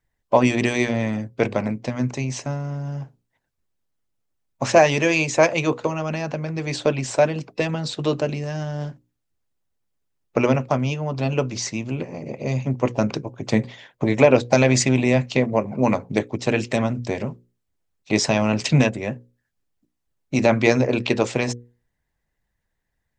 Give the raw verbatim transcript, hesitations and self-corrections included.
O yo creo que permanentemente quizá... O sea, yo creo que quizá hay que buscar una manera también de visualizar el tema en su totalidad. Por lo menos para mí, como tenerlo visible es importante, porque, ¿cachai? Porque claro, está la visibilidad que, bueno, uno, de escuchar el tema entero, que esa es una alternativa, y también el que te ofrece